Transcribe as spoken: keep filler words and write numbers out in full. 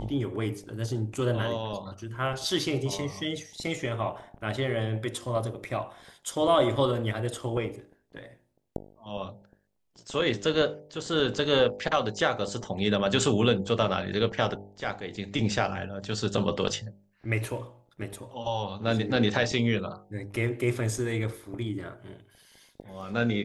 一定有位置的，但是你坐在哪里不知道，哦，就是他事先已经先哦，选先选好哪些人被抽到这个票，抽到以后呢，你还在抽位置。对，哦，所以这个就是这个票的价格是统一的嘛？就是无论你坐到哪里，这个票的价格已经定下来了，就是这么多钱。没错，没错，哦，那你那就是你太幸运了。对给给粉丝的一个福利，这样，嗯。哇，那你